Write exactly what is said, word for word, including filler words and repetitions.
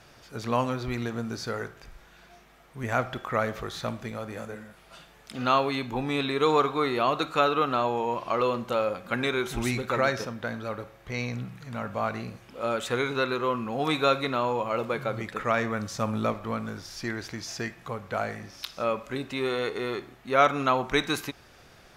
As long as we live in this earth, we have to cry for something or the other. ನಾವು ಈ ಭೂಮಿಯಲ್ಲಿ ಇರೋವರೆಗೂ ಯಾವುದಕ್ಕಾದರೂ ನಾವು ಅಳುವಂತ ಕಣ್ಣೀರು ಸುರಿಸಬೇಕಾಗುತ್ತೆ. We cry sometimes out of pain in our body. ಶರೀರದಲ್ಲಿರೋ ನೋವಿಗಾಗಿ ನಾವು ಅಳಬೇಕಾಗುತ್ತೆ. We cry when some loved one is seriously sick or dies. ಪ್ರೀತಿ ಯಾರನ್ನು ನಾವು ಪ್ರೀತಿಸ್ತೀವಿ